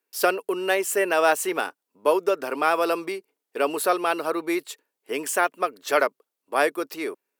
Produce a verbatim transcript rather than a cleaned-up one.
सन् उन्नाइस सय नवासीमा बौद्ध धर्मावलम्बी र मुसलमानहरूबिच हिंसात्मक झडप भएको थियो।